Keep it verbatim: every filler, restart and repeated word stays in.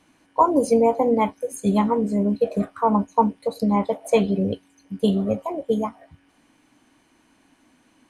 Ur nezmir ad nerr tiẓgi amezruy i d-yeqqaren tameṭṭut nerra-tt d tagelmidt, Dihya d amedya.